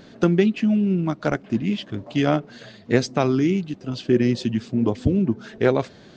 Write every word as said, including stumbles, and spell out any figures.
também tinha uma característica que a, esta lei de transferência de fundo a fundo, ela